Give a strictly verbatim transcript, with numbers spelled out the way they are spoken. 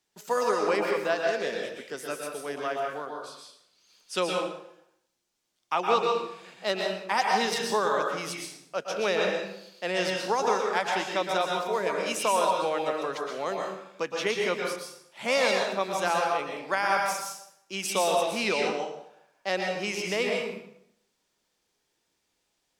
further away from that image because that's the way life works. So, I will, and at his birth, he's a twin, and his brother actually comes out before him. Esau is born, the firstborn, but Jacob's hand comes out and grabs Esau's heel, and he's named